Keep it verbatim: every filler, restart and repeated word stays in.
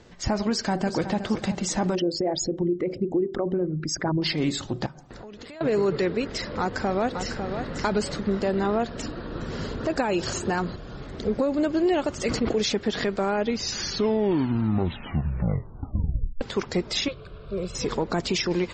საზღვრის გადაკვეთა თურქეთის საბაჟოზე არსებული ტექნიკური პრობლემების გამო შეიზღუდა. ორი დღეა ველოდებით, აქა ვართ, აბასთუმიდან ვართ და გაიხსნა. გვეუბნებოდნენ რაღაც ტექნიკური შეფერხება არის. თურქეთში ის იყო გაჩიშული.